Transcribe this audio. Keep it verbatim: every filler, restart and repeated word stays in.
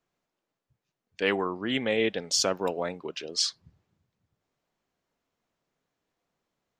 They were remade in several languages.